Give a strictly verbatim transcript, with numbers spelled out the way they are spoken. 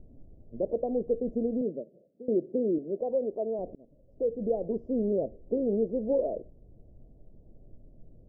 Да потому что ты телевизор. Ты, ты, никого не понятно, что у тебя души нет. Ты не живой.